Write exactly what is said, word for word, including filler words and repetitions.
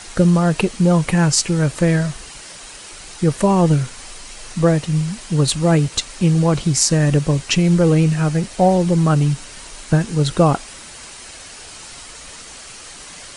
The Market Milcaster Affair. Your father, Breton, was right in what he said about Chamberlain having all the money that was got.